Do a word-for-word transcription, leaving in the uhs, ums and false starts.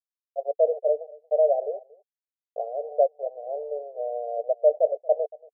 فبالتالي انت لازم تتفرج عليه. وعندك يا معلم لقيت بالخمس